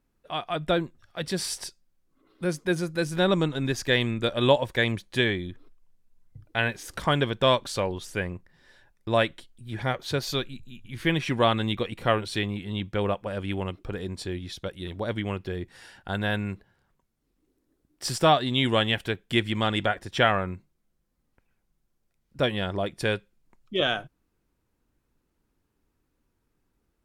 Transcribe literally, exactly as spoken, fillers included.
I, I don't. I just there's there's a, there's an element in this game that a lot of games do, and it's kind of a Dark Souls thing. Like you have so, so you, you finish your run and you got your currency and you and you build up whatever you want to put it into. You spec you know, whatever you want to do, and then to start your new run, you have to give your money back to Charon, don't you? Like to yeah.